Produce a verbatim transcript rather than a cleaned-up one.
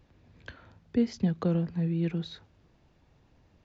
песня коронавирус